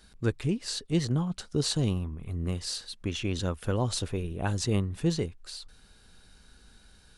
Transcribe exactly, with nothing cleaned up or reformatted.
The case is not the same in this species of philosophy as in physics.